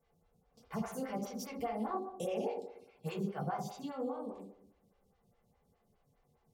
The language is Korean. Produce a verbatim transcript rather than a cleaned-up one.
박수 같이 칠까요? 에? 에디가 마시오.